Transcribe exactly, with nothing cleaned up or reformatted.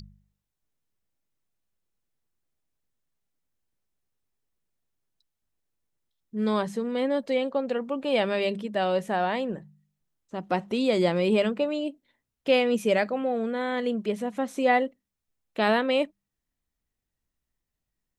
No, hace un mes no estoy en control porque ya me habían quitado esa vaina. Esas pastillas, ya me dijeron que mi, que me hiciera como una limpieza facial cada mes.